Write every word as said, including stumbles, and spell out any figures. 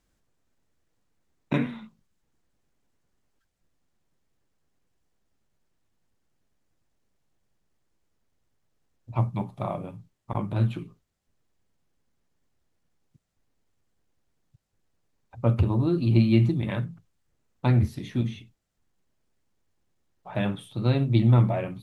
Tap nokta abi. Abi ben çok bak kebabı ye- yedim ya. Hangisi? Şu ş- Bayram Usta'dayım. Bilmem Bayram